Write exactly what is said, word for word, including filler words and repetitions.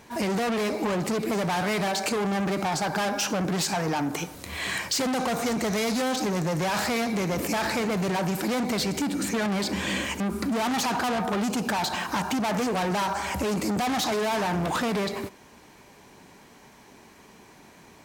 el doble o el triple de barreras que un hombre para sacar su empresa adelante. Siendo consciente de ellos, desde D E A G E, desde C E A G E, desde las diferentes instituciones, llevamos a cabo políticas activas de igualdad e intentamos ayudar a las mujeres